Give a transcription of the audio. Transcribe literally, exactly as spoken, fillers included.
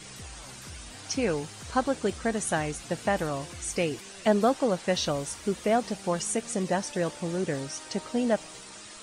two. Publicly criticized the federal, state, and local officials who failed to force six industrial polluters to clean up